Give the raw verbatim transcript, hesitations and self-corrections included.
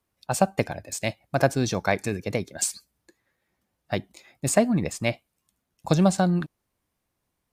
あさってからですね、また通常回続けていきます。はい。で、最後にですね、小島さん